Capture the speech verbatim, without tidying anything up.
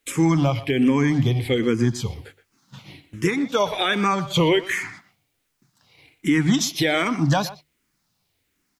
fuhr nach der neuen Genfer Übersetzung. Denkt doch einmal zurück. Ihr wisst ja, dass